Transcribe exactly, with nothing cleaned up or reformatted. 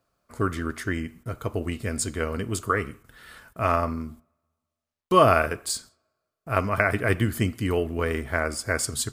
clergy retreat a couple weekends ago, and it was great. Um, but um, I, I do think the old way has has some